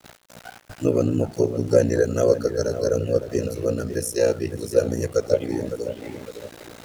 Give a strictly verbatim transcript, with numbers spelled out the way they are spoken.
nubona umukobwa uganira nawe akagaragara nk'uwapenze ubona mbese yabi uzamenye ko atakwiyumvamo.